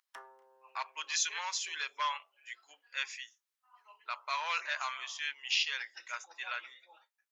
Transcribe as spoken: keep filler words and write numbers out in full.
Applaudissements sur les bancs du groupe F I. La parole est à Monsieur Michel Castellani.